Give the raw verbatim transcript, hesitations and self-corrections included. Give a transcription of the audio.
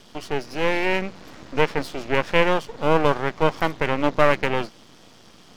buses lleguen, dejen sus viajeros o los recojan, pero no para que los